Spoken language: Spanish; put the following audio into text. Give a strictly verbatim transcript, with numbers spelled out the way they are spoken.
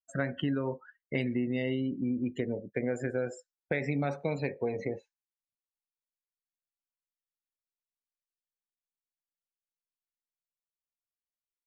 tranquilo en línea y, y, y que no tengas esas pésimas consecuencias.